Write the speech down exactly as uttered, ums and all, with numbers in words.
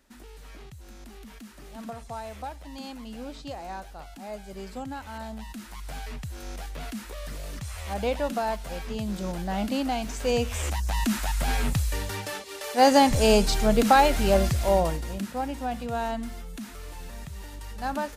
Number five. Birth name Miyushi Ayaka as Arizona and her date of birth eighteenth June nineteen ninety-six. Present age twenty-five years old in twenty twenty-one. Number